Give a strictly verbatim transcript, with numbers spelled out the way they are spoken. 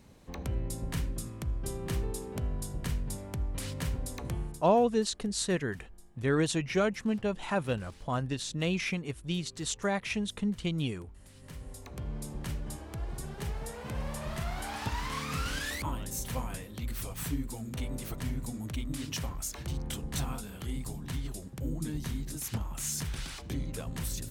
All this considered, there is a judgment of heaven upon this nation if these distractions continue. Einstweilige Verfügung gegen die Vergnügung und gegen den Spaß. Die totale Regulierung ohne jedes Maß. Bilder muss jetzt